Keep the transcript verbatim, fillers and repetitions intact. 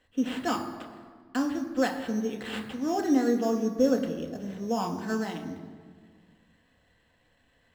He stopped, out of breath from the extraordinary volubility of his long harangue.